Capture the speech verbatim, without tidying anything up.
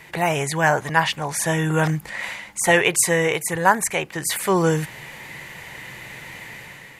play as well at the National. So um, so it's a it's a landscape that's full of